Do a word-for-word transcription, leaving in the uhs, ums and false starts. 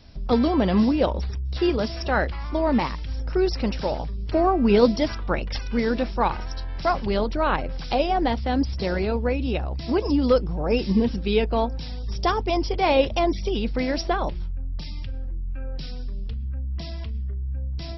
aluminum wheels, keyless start, floor mats, cruise control, four-wheel disc brakes, rear defrost, front-wheel drive, A M F M stereo radio. Wouldn't you look great in this vehicle? Stop in today and see for yourself.